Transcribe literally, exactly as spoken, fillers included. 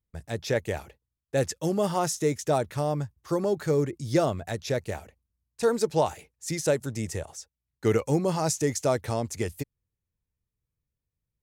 at checkout. That's omaha steaks dot com, promo code YUM at checkout. Terms apply. See site for details. Go to omaha steaks dot com to get